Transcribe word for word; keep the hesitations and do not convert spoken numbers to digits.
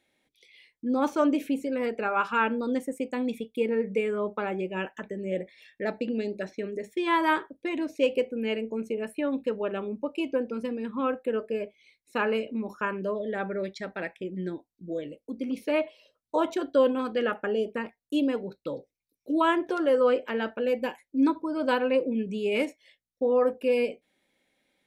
No son difíciles de trabajar, no necesitan ni siquiera el dedo para llegar a tener la pigmentación deseada, pero sí hay que tener en consideración que vuelan un poquito, entonces mejor creo que sale mojando la brocha para que no vuele. Utilicé ocho tonos de la paleta y me gustó. ¿Cuánto le doy a la paleta? No puedo darle un diez porque